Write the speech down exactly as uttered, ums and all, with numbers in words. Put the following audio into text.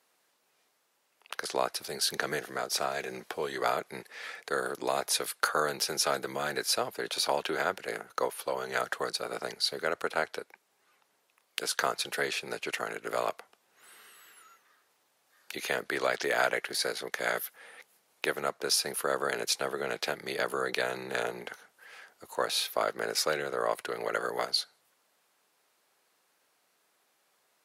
because lots of things can come in from outside and pull you out, and there are lots of currents inside the mind itself that are just all too happy to go flowing out towards other things. So you've got to protect it, this concentration that you're trying to develop. You can't be like the addict who says, okay, I've given up this thing forever and it's never going to tempt me ever again, and of course five minutes later they're off doing whatever it was.